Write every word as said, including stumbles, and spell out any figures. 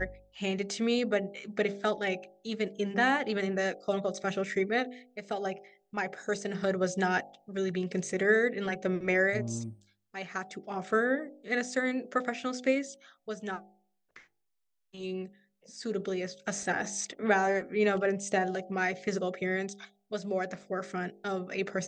handed to me, but but it felt like even in that, even in the quote unquote special treatment, it felt like my personhood was not really being considered, and like the merits mm. I had to offer in a certain professional space was not being suitably assessed, rather, you know, but instead like my physical appearance was more at the forefront of a person